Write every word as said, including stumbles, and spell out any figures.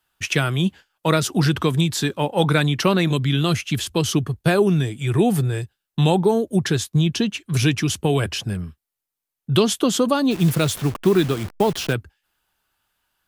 oraz użytkownicy o ograniczonej mobilności w sposób pełny i równy mogą uczestniczyć w życiu społecznym. Dostosowanie infrastruktury do ich potrzeb